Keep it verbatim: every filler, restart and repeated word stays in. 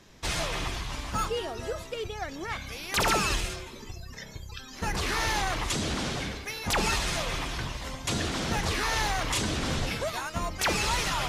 Dio, you stay there and rest. Be alive. The curve. Be elected. The curve. It's gonna be later.